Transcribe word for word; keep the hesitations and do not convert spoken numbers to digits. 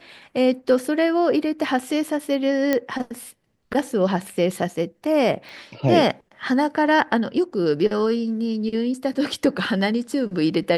えーっと、それを入れて発生させる、発ガスを発生させて、はい。で、鼻から、あの、よく病院に入院した時とか鼻にチューブ入れた